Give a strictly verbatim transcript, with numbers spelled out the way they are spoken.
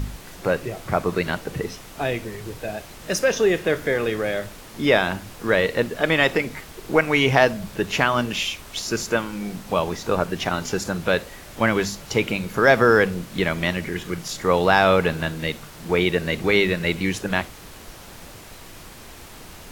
but yeah. probably not the pace. I agree with that, especially if they're fairly rare. Yeah, right. And I mean, I think when we had the challenge system, well, we still have the challenge system, but when it was taking forever and, you know, managers would stroll out and then they'd wait and they'd wait and they'd use the Mac